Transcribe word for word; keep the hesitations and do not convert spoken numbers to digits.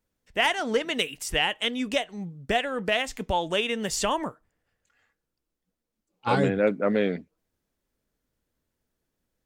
That eliminates that, and you get better basketball late in the summer. I mean, I, I mean,